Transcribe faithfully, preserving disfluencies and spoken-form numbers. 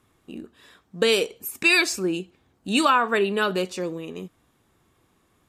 you. But spiritually, you already know that you're winning.